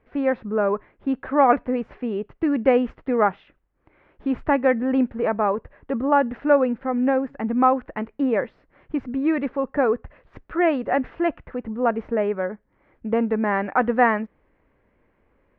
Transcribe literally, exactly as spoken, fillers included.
fierce blow, he crawled to his feet, too dazed to rush. He staggered limply about, the blood flowing from nose and mouth and ears, his beautiful coat sprayed and flecked with bloody slaver. Then the man advanced.